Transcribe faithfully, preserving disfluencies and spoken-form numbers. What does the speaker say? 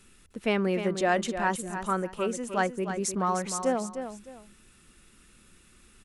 The family of the judge who passes upon the case is likely to be smaller still.